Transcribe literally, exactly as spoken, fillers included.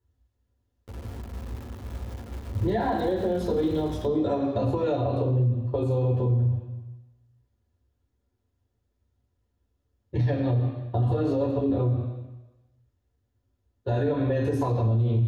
يعني مثلا صابرين مش طويل أوي، أخويا أطول مني، أخويا الصغير أطول مني. يا نهار، أنا أخويا الصغير طويل أوي، تقريبا مية وتسعة وتمانين.